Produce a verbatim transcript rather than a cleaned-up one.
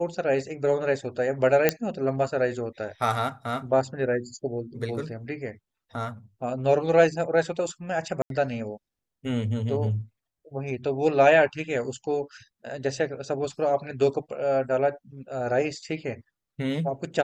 कौन सा राइस, एक ब्राउन राइस होता है, बड़ा राइस नहीं होता, लंबा सा राइस जो होता है, हाँ हाँ हाँ। बासमती राइस जिसको बोलते बिल्कुल। बोलते हैं हम, ठीक है। हाँ। हाँ, नॉर्मल राइस राइस होता है उसमें अच्छा बनता नहीं है वो। हम्म हम्म तो हम्म हम्म। वही तो वो लाया, ठीक है, उसको अ, जैसे सपोज करो आपने दो कप अ, डाला अ, राइस, ठीक है, हम्म। तो आपको